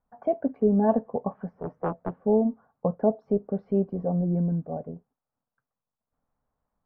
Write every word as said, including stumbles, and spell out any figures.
typically medical officers that perform autopsy procedures on the human body.